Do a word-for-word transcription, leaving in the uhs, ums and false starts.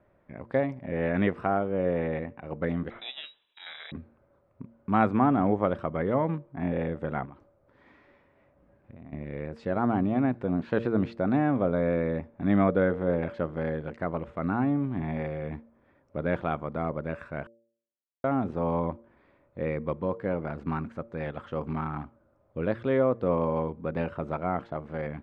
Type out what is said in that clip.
אוקיי, אני אבחר ארבעים. מה הזמן האהוב עליך ביום ולמה? אז שאלה מעניינת, אני חושב שזה משתנה, אבל אני מאוד אוהב עכשיו לרכב על אופניים, בדרך לעבודה או בדרך אז או בבוקר והזמן קצת לחשוב מה הולך להיות, או בדרך חזרה עכשיו